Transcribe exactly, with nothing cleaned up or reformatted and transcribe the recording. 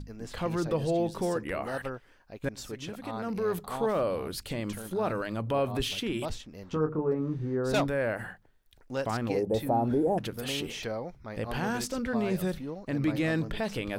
In this covered case, the whole courtyard. Lever. I can a switch significant it on number of crows came fluttering above the sheet, circling here so, and there. Let's Finally, get they to found the edge of the, the sheet. Show. My they passed underneath it and began pecking supply.